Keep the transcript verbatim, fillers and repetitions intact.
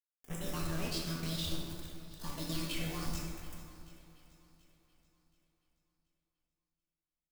The Aboriginal nation that began to rot.